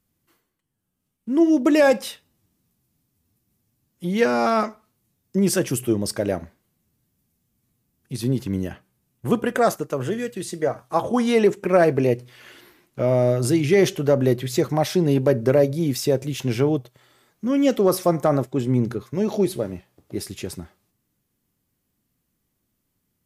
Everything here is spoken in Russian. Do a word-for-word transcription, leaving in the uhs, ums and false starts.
Ну, блядь, я не сочувствую москалям. Извините меня. Вы прекрасно там живете у себя. Охуели в край, блядь. Э, заезжаешь туда, блядь, у всех машины, ебать, дорогие, все отлично живут. Ну, нет у вас фонтана в Кузьминках. Ну и хуй с вами, если честно.